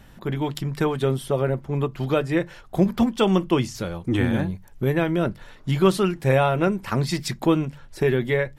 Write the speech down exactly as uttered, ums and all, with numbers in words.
그리고 김태우 전 수사관의 폭로 두 가지의 공통점은 또 있어요. 분명히. 예. 왜냐하면 이것을 대하는 당시 집권 세력의